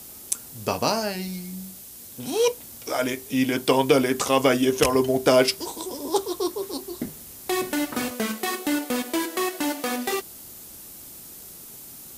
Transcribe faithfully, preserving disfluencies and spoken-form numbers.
Bye bye. Allez, il est temps d'aller travailler, faire le montage.